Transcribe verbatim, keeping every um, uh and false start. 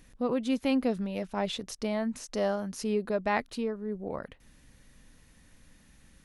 What would you think of me if I should stand still and see you go back to your reward?